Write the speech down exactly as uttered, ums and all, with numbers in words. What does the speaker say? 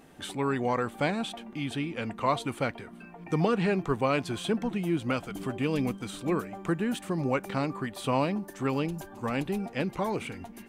Slurry water fast, easy, and cost-effective. The Mud Hen provides a simple-to-use method for dealing with the slurry produced from wet concrete sawing, drilling, grinding, and polishing